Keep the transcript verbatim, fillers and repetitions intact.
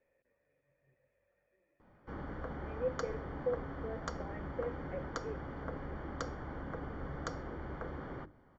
Many telescopes were pointed at it.